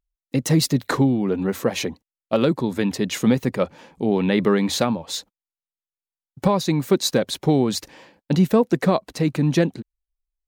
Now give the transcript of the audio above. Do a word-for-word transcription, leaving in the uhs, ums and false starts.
It tasted cool and refreshing, a local vintage from Ithaca or neighbouring Samos. Passing footsteps paused, and he felt the cup taken gently.